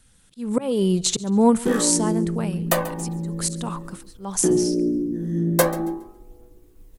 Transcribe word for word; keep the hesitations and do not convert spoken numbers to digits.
He raged in a mournful, silent way as he took stock of his losses.